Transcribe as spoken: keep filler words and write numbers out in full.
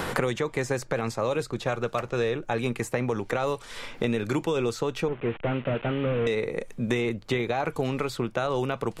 Creo yo que es esperanzador escuchar de parte de él, alguien que está involucrado en el grupo de los ocho que están tratando de, de llegar con un resultado, una propuesta